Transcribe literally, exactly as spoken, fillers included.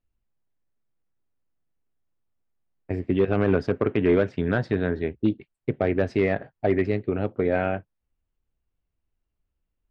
Es que yo eso me lo sé porque yo iba al gimnasio, socio, y, y pa' ahí decía, ahí decían que uno se podía,